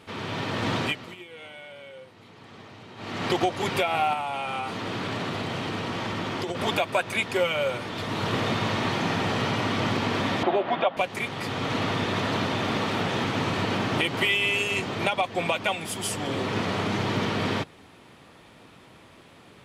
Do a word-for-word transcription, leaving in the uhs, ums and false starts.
Depuis, Tokokuta, Tokokuta Patrick, Tokokuta Patrick, et puis, Naba combattant Moussoussou.